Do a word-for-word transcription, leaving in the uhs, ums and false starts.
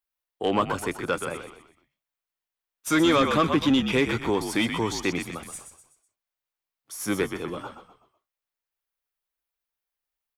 お任せください。次は完璧に計画を遂行してみせます。すべては